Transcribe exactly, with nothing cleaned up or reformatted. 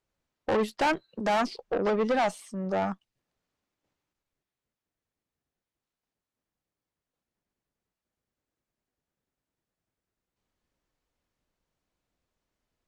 O yüzden dans olabilir aslında.